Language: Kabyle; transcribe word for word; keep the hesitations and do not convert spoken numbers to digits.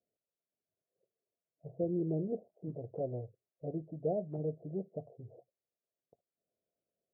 أثاني مانيش تنظر كلام، أريد تقعد مرة تجي تقفيش.